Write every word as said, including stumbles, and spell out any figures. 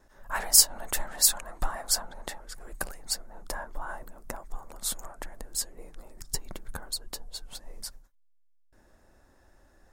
I recently tried running by something to quickly, something time behind, and got follows for trying to see the cars of tips of says.